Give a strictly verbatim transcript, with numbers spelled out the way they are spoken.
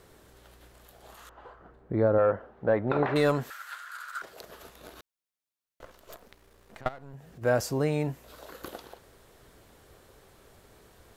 We got our magnesium, cotton, Vaseline,